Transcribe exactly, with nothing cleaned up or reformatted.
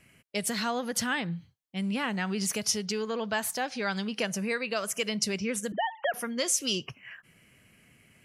it's a hell of a time. And yeah, now we just get to do a little best of here on the weekend. So here we go. Let's get into it. Here's the best from this week.